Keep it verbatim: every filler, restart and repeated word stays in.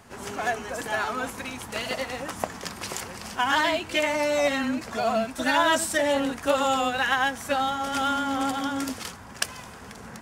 Estamos tristes. Hay que encontrarse el corazón.